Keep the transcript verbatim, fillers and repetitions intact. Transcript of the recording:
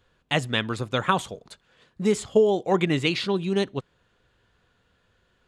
as members of their household. This whole organizational unit was